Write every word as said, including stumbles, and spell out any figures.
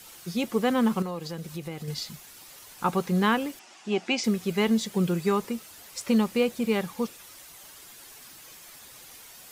γη που δεν αναγνώριζαν την κυβέρνηση. Από την άλλη, η επίσημη κυβέρνηση Κουντουριώτη, στην οποία κυριαρχούσε